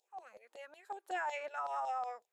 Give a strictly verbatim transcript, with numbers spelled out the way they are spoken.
โอ้ยเจ๊ไม่เข้าใจหรอก